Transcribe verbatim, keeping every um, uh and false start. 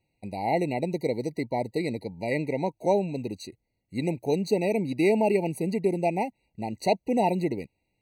அந்த ஆளு நடந்துக்கிற விதத்தை பார்த்து எனக்கு பயங்கரமா கோபம் வந்துடுச்சு. இன்னும் கொஞ்ச நேரம் இதே மாதிரி அவன் செஞ்சுட்டு இருந்தான்னா நான் சப்புன்னு அரைஞ்சிடுவேன்.